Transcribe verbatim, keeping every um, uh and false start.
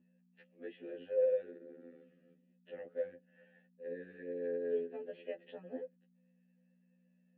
Myślę, że trochę... Yy... Jest pan doświadczony?